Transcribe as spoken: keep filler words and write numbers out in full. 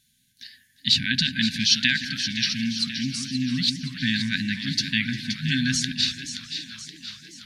Ich halte eine verstärkte Forschung zugunsten nicht nuklearer Energieträger für unerlässlich.